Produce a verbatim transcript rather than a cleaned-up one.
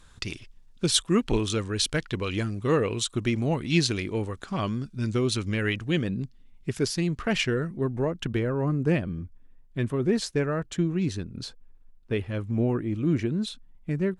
The scruples of respectable young girls could be more easily overcome than those of married women if the same pressure were brought to bear on them, and for this there are two reasons. They have more illusions, and their